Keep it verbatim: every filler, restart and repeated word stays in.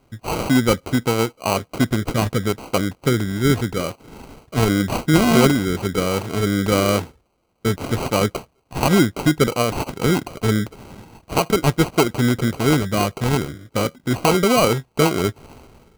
to the people uh, keeping track of it from thirty years ago, and forty years ago, and uh, it's just like, how do you keep it up straight? And how can, at this point can you complain about canon? But we find a way, don't we?